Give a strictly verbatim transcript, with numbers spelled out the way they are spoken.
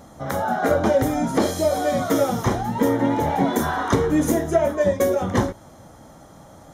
Jamaica. This is Jamaica.